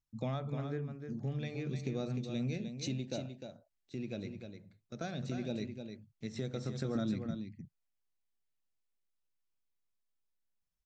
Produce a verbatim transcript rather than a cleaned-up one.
कोणार्क मंदिर घूम लेंगे, उसके बाद हम चलेंगे चिलिका। चिलिका लेक, पता है ना चिलिका लेक एशिया का सबसे बड़ा लेक है।